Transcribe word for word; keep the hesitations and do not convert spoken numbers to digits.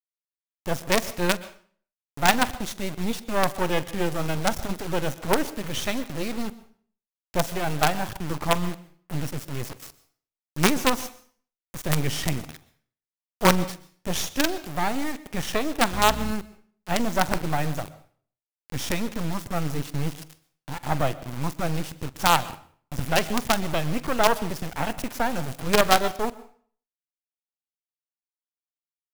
Das Beste, Weihnachten steht nicht nur vor der Tür, sondern lasst uns über das größte Geschenk reden, das wir an Weihnachten bekommen, und das ist Jesus. Jesus ist ein Geschenk. Und das stimmt, weil Geschenke haben eine Sache gemeinsam. Geschenke muss man sich nicht erarbeiten, muss man nicht bezahlen. Also vielleicht muss man wie beim Nikolaus ein bisschen artig sein, also früher war das so.